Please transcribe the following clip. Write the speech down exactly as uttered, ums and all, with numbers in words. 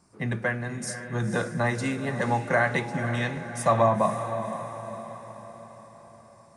independence with the Nigerian Democratic Union (SAWABA).